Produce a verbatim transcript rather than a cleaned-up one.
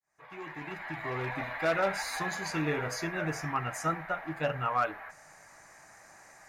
El atractivo turístico de Tilcara son sus celebraciones de Semana Santa y Carnaval.